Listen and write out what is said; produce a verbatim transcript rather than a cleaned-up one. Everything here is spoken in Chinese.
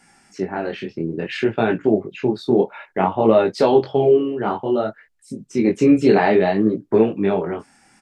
其他的事情，你的吃饭住住宿，然后了交通，然后了这这个经济来源，你不用没有任何